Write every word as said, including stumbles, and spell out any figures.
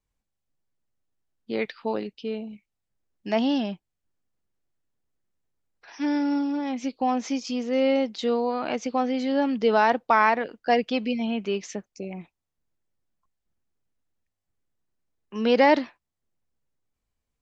Gate खोल के। नहीं। हाँ, ऐसी कौन सी चीज है जो ऐसी कौन सी चीज हम दीवार पार करके भी नहीं देख सकते हैं? मिरर।